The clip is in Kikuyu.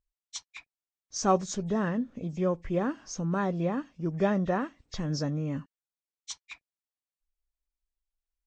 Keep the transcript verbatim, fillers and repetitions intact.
South Sudan, Ethiopia, Somalia, Uganda, Tanzania.